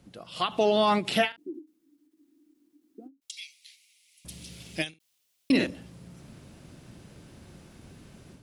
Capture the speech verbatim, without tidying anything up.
to hop along cat and